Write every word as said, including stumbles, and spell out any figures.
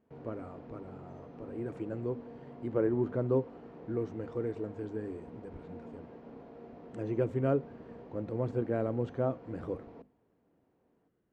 para, para, para ir afinando y para ir buscando los mejores lances de, de presentación. Así que al final, cuanto más cerca de la mosca, mejor.